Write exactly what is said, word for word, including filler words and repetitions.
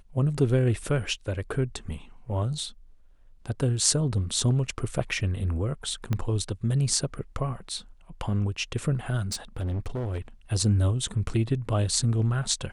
One of the very first that occurred to me was that there is seldom so much perfection in works composed of many separate parts upon which different hands had been employed, as in those completed by a single master.